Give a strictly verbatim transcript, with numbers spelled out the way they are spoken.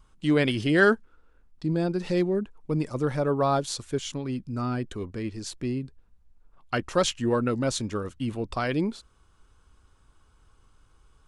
You any here?" demanded Hayward, when the other had arrived sufficiently nigh to abate his speed. "I trust you are no messenger of evil tidings?"